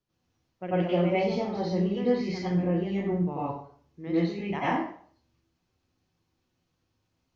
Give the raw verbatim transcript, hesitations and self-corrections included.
perquè el vegen les amigues i se'n ravien un poc, no és veritat?